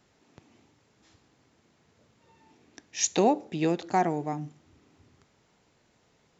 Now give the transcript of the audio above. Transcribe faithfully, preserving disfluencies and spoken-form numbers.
что пьет корова